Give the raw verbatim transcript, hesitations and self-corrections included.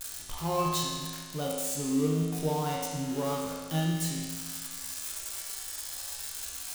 Parton left the room quiet and rather empty.